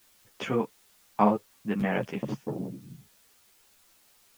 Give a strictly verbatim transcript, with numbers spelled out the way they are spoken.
throughout the narratives.